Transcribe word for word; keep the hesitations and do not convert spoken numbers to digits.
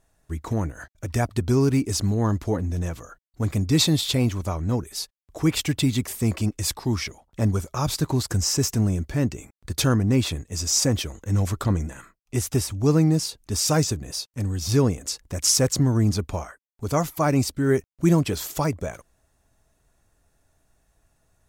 Every corner, adaptability is more important than ever. When conditions change without notice, quick strategic thinking is crucial. And with obstacles consistently impending, determination is essential in overcoming them. It's this willingness, decisiveness, and resilience that sets Marines apart. With our fighting spirit, we don't just fight battles.